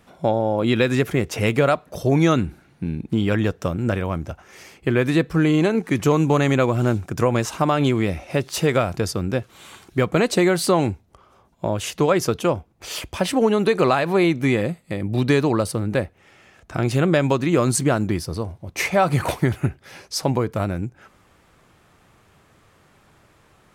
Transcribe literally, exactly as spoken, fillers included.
어, 이 레드 제플린의 재결합 공연이 열렸던 날이라고 합니다. 이 레드 제플린은 그 존 보넴이라고 하는 그 드러머의 사망 이후에 해체가 됐었는데 몇 번의 재결성 어, 시도가 있었죠. 팔십오 년도에 그 라이브 에이드의 무대에도 올랐었는데 당시에는 멤버들이 연습이 안 돼 있어서 최악의 공연을 선보였다 하는